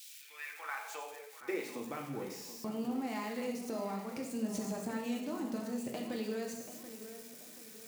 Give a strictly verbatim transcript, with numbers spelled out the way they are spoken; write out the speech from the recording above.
del colapso de estos bambúes. Con un humedal, esto, agua que se está saliendo, entonces el peligro es